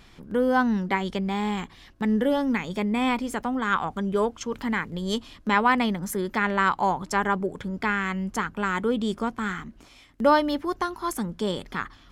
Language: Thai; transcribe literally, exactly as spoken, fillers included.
เรื่องใดกันแน่มันเรื่องไหนกันแน่ที่จะต้องลาออกกันยกชุดขนาดนี้แม้ว่าในหนังสือการลาออกจะระบุถึงการจากลาด้วยดีก็ตามโดยมีผู้ตั้งข้อสังเกตค่ะ